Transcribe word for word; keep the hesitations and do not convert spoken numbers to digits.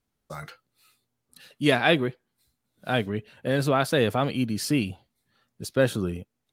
signed. Yeah, I agree. I agree. And that's why I say if I'm E D C, especially,